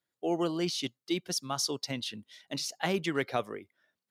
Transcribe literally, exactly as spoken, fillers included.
or release your deepest muscle tension and just aid your recovery.